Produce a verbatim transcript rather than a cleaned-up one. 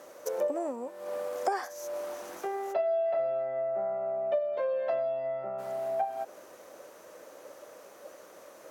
もうあ